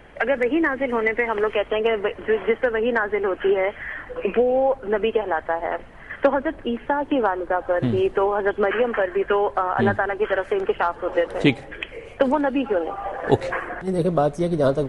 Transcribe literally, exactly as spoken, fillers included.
अगर वही नाजिल होने पे हम लोग कहते हैं कि जिस पर वही नाजिल होती है वो नबी कहलाता है, तो हजरत ईसा की वालिदा पर भी, तो हजरत मरियम पर भी तो अल्लाह ताला की तरफ से इंकिशाफ होते थे, ठीक, तो वो नबी क्यों है? ओके, देखिए बात यह है कि जहाँ तक